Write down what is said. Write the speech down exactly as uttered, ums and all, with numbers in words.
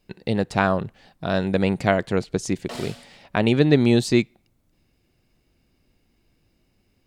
in a town, and the main character specifically. And even the music